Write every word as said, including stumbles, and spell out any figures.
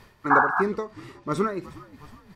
treinta por ciento más una.